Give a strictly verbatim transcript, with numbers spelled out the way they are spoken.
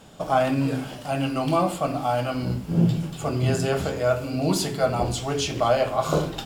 Ein, eine Nummer von einem von mir sehr verehrten Musiker namens Richie Beirach.